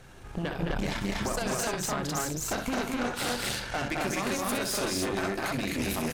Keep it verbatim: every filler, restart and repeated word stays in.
No, no. Yeah, yeah. Well, so, sometimes. sometimes. uh, because I firstly,